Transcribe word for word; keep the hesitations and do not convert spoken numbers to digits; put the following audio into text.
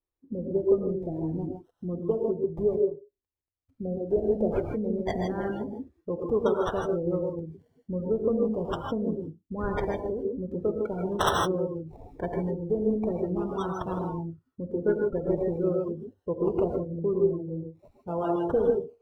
muddeko mitaano mudde ku ddyo mudde mita kikumi n'ettaano okutuuka ku kazeero muddeko mita kikumi mu asatu mutuuke ku Kamyufu Road kati mudde mita bina mu ataano mutuuke ku Gadesi Road okuyita ku Nkulungo awo ate